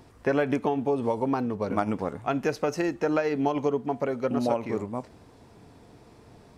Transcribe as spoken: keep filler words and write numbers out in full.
त्यसलाई डिकम्पोज भएको मान्नु पर्यो मान्नु पर्यो अनि त्यसपछि त्यसलाई मलको रूपमा प्रयोग गर्न सकियो मलको रूपमा